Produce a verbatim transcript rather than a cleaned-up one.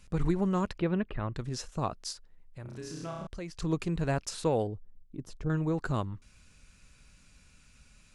But we will not give an account of his thoughts, and this is not a place to look into that soul. Its turn will come.